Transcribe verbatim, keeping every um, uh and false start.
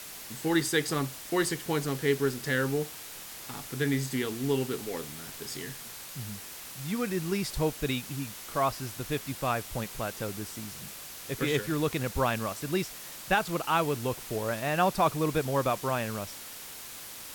forty-six on forty-six points on paper isn't terrible, uh, but there needs to be a little bit more than that this year. Mm-hmm. You would at least hope that he, he crosses the fifty-five point plateau this season. If you, sure. if you're looking at Bryan Rust, at least that's what I would look for. And I'll talk a little bit more about Bryan Rust